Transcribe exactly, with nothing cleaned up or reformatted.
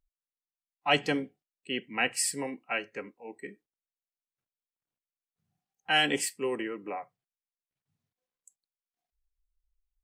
item, keep maximum item, okay, and explode your block.